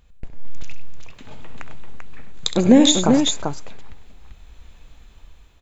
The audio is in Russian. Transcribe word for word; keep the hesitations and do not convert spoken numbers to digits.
знаешь сказки?